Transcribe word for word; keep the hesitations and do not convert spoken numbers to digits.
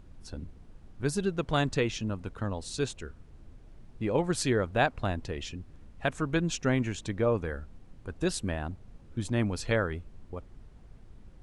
visited the plantation of the colonel's sister. The overseer of that plantation had forbidden strangers to go there, but this man, whose name was Harry, what